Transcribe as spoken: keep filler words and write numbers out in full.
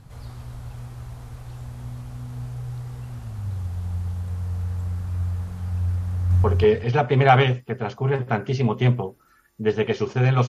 Porque es la primera vez que transcurre tantísimo tiempo desde que suceden los